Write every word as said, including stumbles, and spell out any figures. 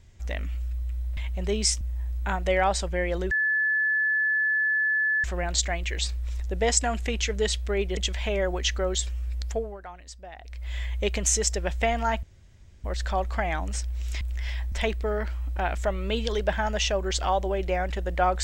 them. And these, uh, they are also very aloof around strangers. The best known feature of this breed is of hair which grows forward on its back. It consists of a fan-like, or it's called crowns, taper uh, from immediately behind the shoulders all the way down to the dog's